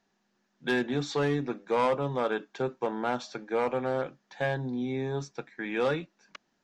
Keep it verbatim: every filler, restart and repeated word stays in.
Did you say the garden that it took the master gardener ten years to create?